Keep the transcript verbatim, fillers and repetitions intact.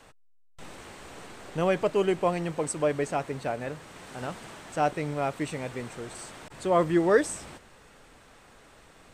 Naway patuloy po ang inyong pagsubaybay sa ating channel, ano? Sa ating uh, fishing adventures. So our viewers,